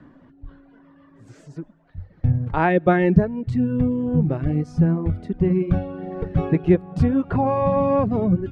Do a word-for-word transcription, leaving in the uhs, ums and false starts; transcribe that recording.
I bind unto myself today the gift to call on the